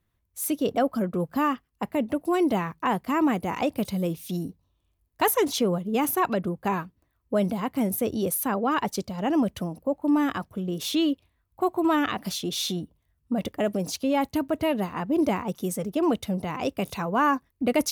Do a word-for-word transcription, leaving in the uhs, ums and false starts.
suke ɗaukar doka akan duk wanda aka kama da aikata laifi. Kasancewar ya saɓa doka, wanda hakan zai iya sawa a ci tarar mutum ko kuma a kulle shi ko kuma a kashe shi. Matuƙar bincike ya tabbatar da abin da ake zargin mutum da aikatawa daga